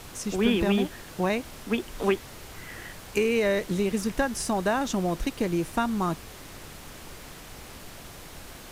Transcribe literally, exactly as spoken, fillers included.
si je oui, peux me permettre. Oui, ouais. oui, oui. Et euh, les résultats du sondage ont montré que les femmes manquaient